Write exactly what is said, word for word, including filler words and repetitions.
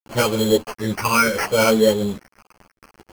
covering the entire Australia and